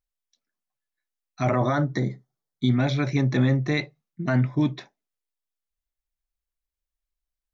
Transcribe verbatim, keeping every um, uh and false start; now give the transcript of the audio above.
Arrogante y más recientemente Manhunt.